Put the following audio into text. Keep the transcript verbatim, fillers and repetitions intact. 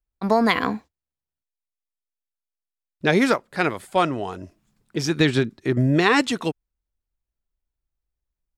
Humble now. Now, here's a kind of a fun one, is that there's a, a magical